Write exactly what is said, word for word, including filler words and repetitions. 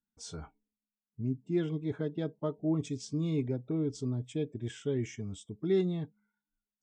Мятежники хотят покончить с ней и готовятся начать решающее наступление